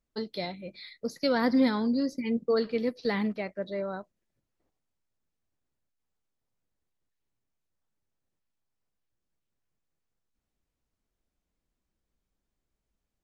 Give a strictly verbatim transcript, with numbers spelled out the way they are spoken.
गोल क्या है, उसके बाद मैं आऊंगी उस एंड गोल के लिए प्लान क्या कर रहे हो आप।